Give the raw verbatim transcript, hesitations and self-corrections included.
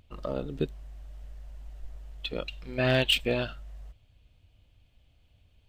a little bit to match the